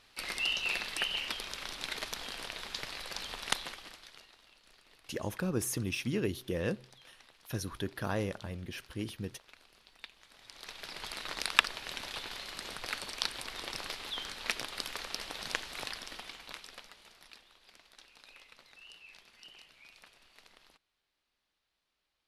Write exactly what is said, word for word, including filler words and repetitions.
Die Aufgabe ist ziemlich schwierig, gell? Versuchte Kai ein Gespräch mit